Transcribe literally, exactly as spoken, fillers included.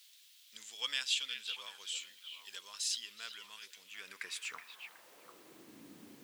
Nous vous remercions de nous avoir reçus et d'avoir si aimablement répondu à nos questions.